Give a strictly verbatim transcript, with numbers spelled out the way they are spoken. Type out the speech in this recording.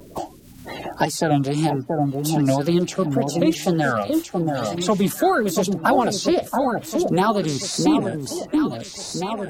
I said unto him, to know the interpretation thereof. So before it was just, I want to see it. Now that he's seen it,